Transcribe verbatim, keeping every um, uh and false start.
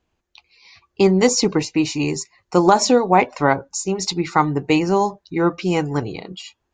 In this superspecies, the lesser whitethroat seems to be from the basal European lineage.